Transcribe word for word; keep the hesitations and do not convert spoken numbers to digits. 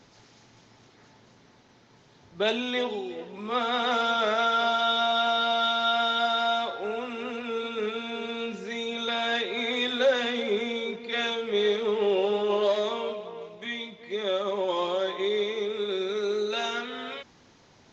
بلغ ما أنزل إليك من ربك وإن لم